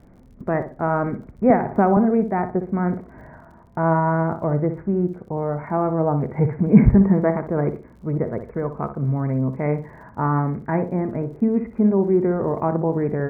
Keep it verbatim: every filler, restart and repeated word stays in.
But um, yeah, so I want to read that this month uh, or this week or however long it takes me. Sometimes I have to like read at like three o'clock in the morning, okay? Um, I am a huge Kindle reader or Audible reader,